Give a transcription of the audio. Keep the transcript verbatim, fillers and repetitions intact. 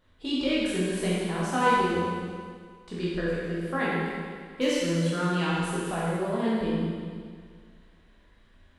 He digs in the same house I do. To be perfectly frank, his rooms are on the opposite side of the landing.